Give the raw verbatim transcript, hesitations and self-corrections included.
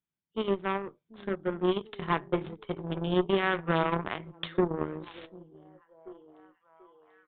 He is also believed to have visited Menevia, Rome, and Tours.